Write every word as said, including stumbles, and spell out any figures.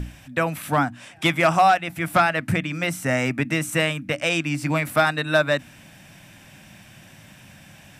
Don't front. Give your heart if you find it pretty, miss A. But this ain't the eighties. You ain't finding love at